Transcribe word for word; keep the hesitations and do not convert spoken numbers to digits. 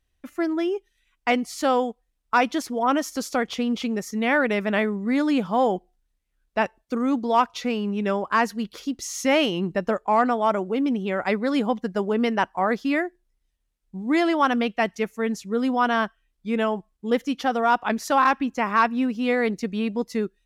differently. And so I just want us to start changing this narrative. And I really hope that through blockchain, you know, as we keep saying that there aren't a lot of women here, I really hope that the women that are here really want to make that difference, really want to, you know, lift each other up. I'm so happy to have you here and to be able to